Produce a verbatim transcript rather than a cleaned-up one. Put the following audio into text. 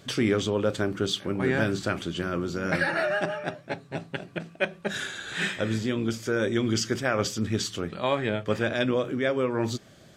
Three years old that time, Chris, when oh, the yeah. band started. Yeah, I was. Uh, I was the youngest uh, youngest guitarist in history. Oh yeah. But uh, anyway, yeah, we were around